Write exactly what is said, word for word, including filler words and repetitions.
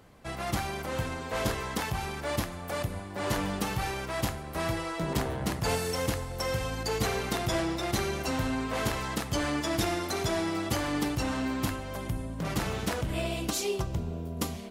Leggi